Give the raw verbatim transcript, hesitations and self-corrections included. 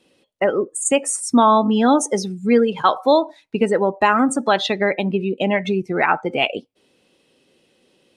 six small meals is really helpful because it will balance the blood sugar and give you energy throughout the day.